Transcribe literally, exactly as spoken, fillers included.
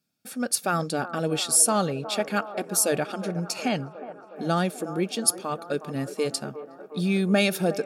From its founder, Aloysius Sali, check out episode one hundred ten, live from Regent's Park Open Air Theatre. You may have heard that